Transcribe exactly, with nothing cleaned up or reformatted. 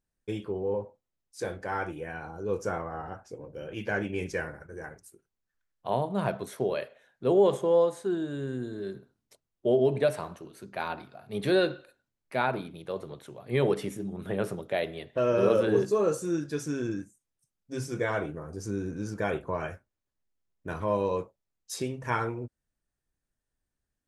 一锅像咖喱啊、肉燥啊什么的，意大利面酱啊这样子。哦，那还不错哎。如果说是我，我比较常煮的是咖喱啦。你觉得咖喱你都怎么煮啊？因为我其实没有什么概念，我都呃，我是做的是就是日式咖喱嘛，就是日式咖喱块，然后清汤